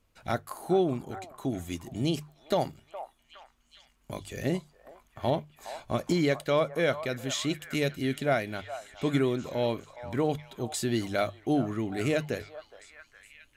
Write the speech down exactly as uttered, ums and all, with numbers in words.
Aktion och covid nitton. Okej. Okay. Ja. Ja, iaktta ökad försiktighet i Ukraina på grund av brott och civila oroligheter.